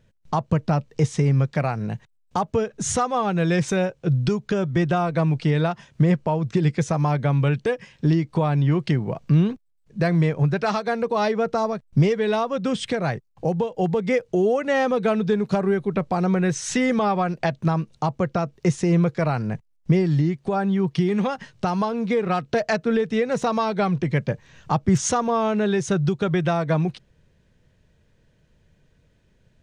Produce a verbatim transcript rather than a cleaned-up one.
අපටත් එසේම කරන්න. අප සමාන ලෙස දුක බෙදාගමු කියලා මේ පෞද්ගලික සමාගම්වලට ලී කුවාන් යූ කිව්වා. දැන් මේ හොඳට අහගන්නකෝ ආයිවතාවක්. මේ වෙලාව දුෂ්කරයි. ඔබ ඔබගේ ඕනෑම ගනුදෙනු කරුවෙකුට පනමන සීමාවන් ඇත්නම් අපටත් එසේම කරන්න. මේ ලී කුවාන් යූ කියනවා තමන්ගේ රට ඇතුලේ තියෙන සමාගම් ටිකට අපි සමාන ලෙස දුක බෙදාගමු.